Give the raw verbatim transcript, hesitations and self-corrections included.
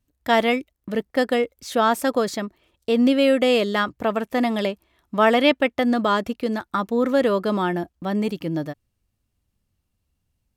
കരൾ, വൃക്കകൾ, ശ്വാസകോശം എന്നിവയുടെയെല്ലാം പ്രവർത്തനങ്ങളെ വളരെ പെട്ടെന്ന് ബാധിക്കുന്ന അപൂർവ രോഗമാണ് വന്നിരിക്കുന്നത്